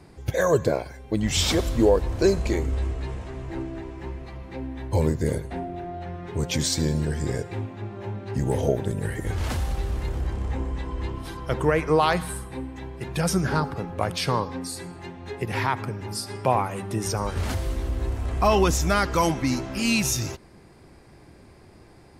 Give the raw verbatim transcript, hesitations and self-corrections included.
paradigm, when you shift your thinking, only then what you see in your head, you will hold in your head. A great life, it doesn't happen by chance. It happens by design. Oh, it's not gonna be easy.